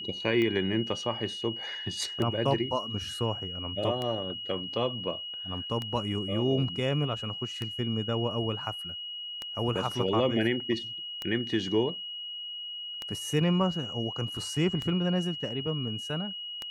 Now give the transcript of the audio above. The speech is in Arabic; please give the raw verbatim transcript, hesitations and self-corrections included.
متخيّل إن أنت صاحي الصبح الص انا بدري؟ مطبق مش صاحي، انا مطبق. آه، أنت مطبّق. انا مطبق يو- يوم آه، كامل عشان اخش الفيلم ده، واول حفله، اول بس حفله والله ما اتعرضت نمتش ما نمتش جوّه؟ في السينما. هو كان في الصيف، الفيلم ده نازل تقريبا من سنه.